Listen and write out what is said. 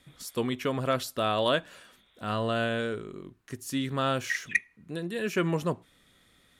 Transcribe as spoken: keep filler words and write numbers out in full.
s Tomičom hráš stále, ale keď si ich máš, nie, že možno